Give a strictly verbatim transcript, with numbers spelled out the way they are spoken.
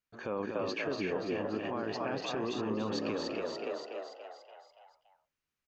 Code is trivial and requires absolutely no skill.